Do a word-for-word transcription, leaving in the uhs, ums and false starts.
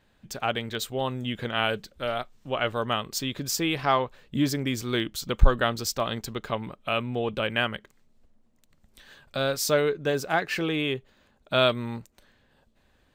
To adding just one, you can add uh, whatever amount. So you can see how using these loops, the programs are starting to become uh, more dynamic. Uh, so there's actually um,